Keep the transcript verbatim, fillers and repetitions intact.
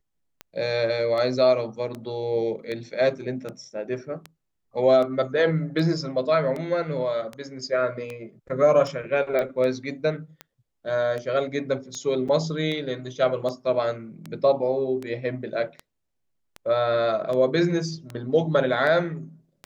آه، وعايز أعرف برضو الفئات اللي أنت هتستهدفها. هو مبدئيا بيزنس المطاعم عموما هو بيزنس يعني تجارة شغالة كويس جدا. آه، شغال جدا في السوق المصري، لأن الشعب المصري طبعا بطبعه بيحب الأكل. فهو بيزنس بالمجمل العام